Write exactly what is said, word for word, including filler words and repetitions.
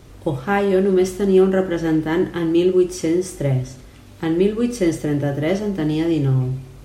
Ohio només tenia un representant en mil vuit-cents tres. En mil vuit-cents trenta-tres en tenia dinou.